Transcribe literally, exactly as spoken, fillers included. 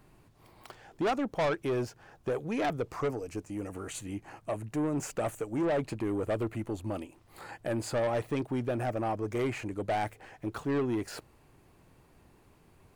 The other part is that we have the privilege at the university of doing stuff that we like to do with other people's money. And so I think we then have an obligation to go back and clearly explain